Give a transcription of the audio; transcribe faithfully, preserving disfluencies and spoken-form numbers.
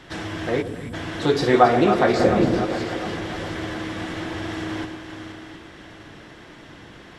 right? So it's rewinding five seconds.